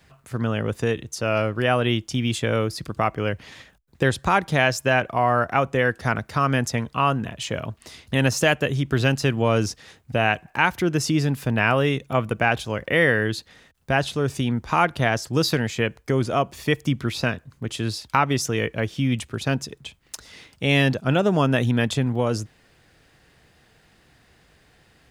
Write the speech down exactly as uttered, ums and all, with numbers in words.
familiar with it. It's a reality T V show, super popular. There's podcasts that are out there kind of commenting on that show. And a stat that he presented was that after the season finale of The Bachelor airs, Bachelor-themed podcast listenership goes up fifty percent, which is obviously a, a huge percentage. And another one that he mentioned was